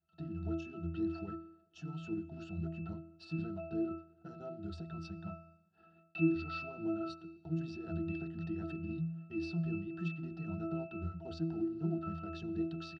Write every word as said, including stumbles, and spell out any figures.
T'es une voiture de plein fouet, tuant sur le coup son occupant, Sylvain Martel, un homme de cinquante-cinq ans. Qu'il Joshua Monaste conduisait avec des facultés affaiblies et sans permis puisqu'il était en attente d'un procès pour une autre infraction d'intoxication.